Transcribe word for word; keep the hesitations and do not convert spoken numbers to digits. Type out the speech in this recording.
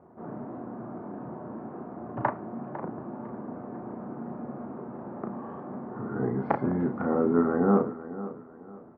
You can see it powers everything up.